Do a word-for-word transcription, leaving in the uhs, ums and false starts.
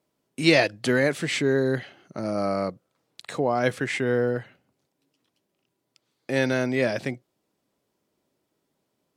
Yeah, Durant for sure. Uh, Kawhi for sure. And then, yeah, I think